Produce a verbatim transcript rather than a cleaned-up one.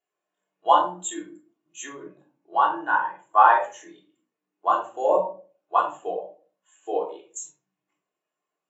one two, June, one nine five three, one four one four four eight.